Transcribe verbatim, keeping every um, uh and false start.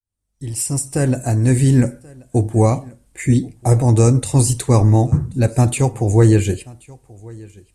Il s'installe à Neuville-aux-Bois puis abandonne transitoirement la peinture pour voyager.